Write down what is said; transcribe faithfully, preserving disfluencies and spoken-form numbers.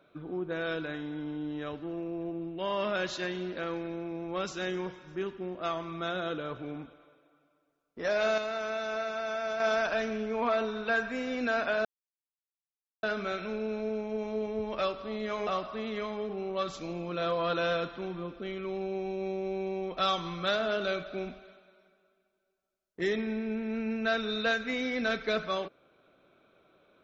الهدى لن يضروا الله شيئا وسيحبط أعمالهم. يا أيها الذين آمنوا أطيعوا, أطيعوا الرسول ولا تبطلوا أعمالكم إن الذين كفروا